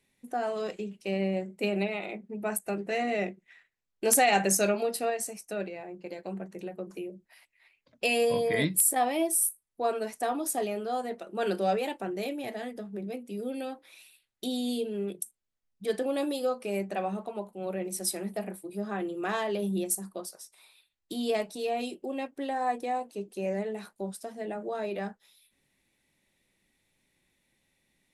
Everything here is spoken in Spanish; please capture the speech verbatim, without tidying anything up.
Estado y que tiene bastante, no sé, atesoro mucho esa historia y quería compartirla contigo. Ok. Eh, ¿sabes? Cuando estábamos saliendo de, pa- bueno, todavía era pandemia, era el dos mil veintiuno y mm, yo tengo un amigo que trabaja como con organizaciones de refugios a animales y esas cosas. Y aquí hay una playa que queda en las costas de La Guaira